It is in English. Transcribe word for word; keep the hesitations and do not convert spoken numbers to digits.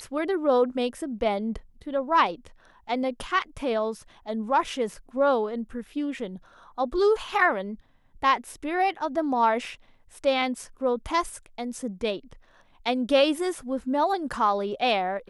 spots where the road makes a bend to the right, and the cattails and rushes grow in profusion. A blue heron, that spirit of the marsh, stands grotesque and sedate, and gazes with melancholy air